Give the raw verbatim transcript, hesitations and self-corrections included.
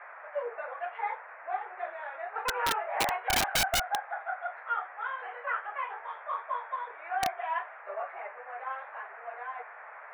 จูบแบบว่ากระแทกว่ามันจะยังไงเนี่ยมันจะแทกออกมากเลยนะกระแทกปองปองปองปองอย่างนี้เลยแกแต่ว่าแขนนัวได้ค่ะนัวได้